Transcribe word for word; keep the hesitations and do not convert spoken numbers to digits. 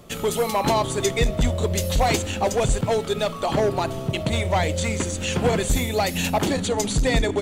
was when my mom said again you could be Christ. I wasn't old enough to hold my and be right. Jesus, what is he like? I picture him standing with